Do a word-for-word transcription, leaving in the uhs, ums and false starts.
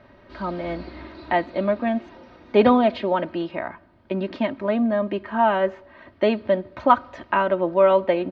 come in as immigrants, they don't actually want to be here. And you can't blame them because they've been plucked out of a world they